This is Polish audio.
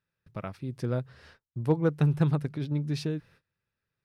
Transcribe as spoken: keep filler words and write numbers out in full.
parafii i tyle. W ogóle ten temat jakoś nigdy się